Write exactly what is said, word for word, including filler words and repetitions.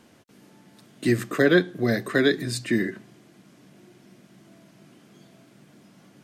Give credit where credit is due.